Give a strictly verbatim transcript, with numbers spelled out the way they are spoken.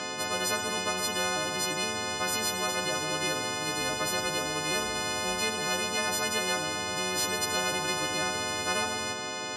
Pada saat berubah di sini masih sebuah kemudian begitu ya. Pada saat kemudian mungkin harinya saja yang di switch ke hari berikutnya karena